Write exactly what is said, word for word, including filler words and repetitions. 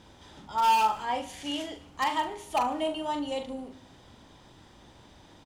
uh, I feel I haven't found anyone yet who